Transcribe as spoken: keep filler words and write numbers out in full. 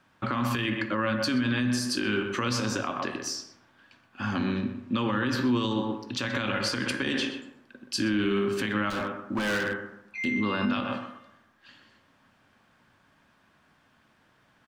config around two minutes to process the updates. Um, no worries, we will check out our search page to figure out where it will end up.